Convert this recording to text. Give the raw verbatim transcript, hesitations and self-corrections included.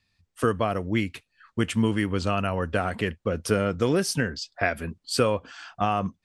for about a week which movie was on our docket, but uh, the listeners haven't. So um,